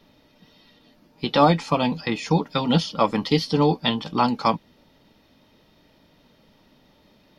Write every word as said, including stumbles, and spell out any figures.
He died following a short illness of intestinal and lung complications.